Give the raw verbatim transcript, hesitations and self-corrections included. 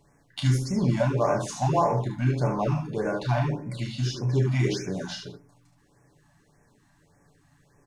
Justinian war ein frommer und gebildeter Mann, der Latein, Griechisch und Hebräisch beherrschte.